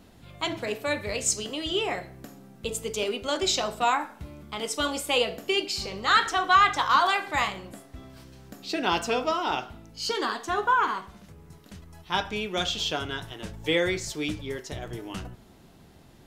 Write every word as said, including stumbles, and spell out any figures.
and pray for a very sweet new year. It's the day we blow the shofar, and it's when we say a big Shana Tova to all our friends. Shana Tova! Shana Tova! Happy Rosh Hashanah and a very sweet year to everyone.